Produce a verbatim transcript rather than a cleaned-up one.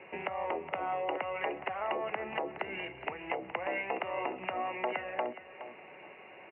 Know about rolling down in the deep when your brain goes numb, yeah.